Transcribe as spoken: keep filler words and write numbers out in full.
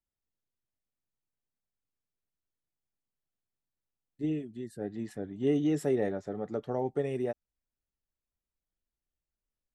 जी जी sir, जी sir, ये ये सही रहेगा सर, मतलब थोड़ा ओपन एरिया।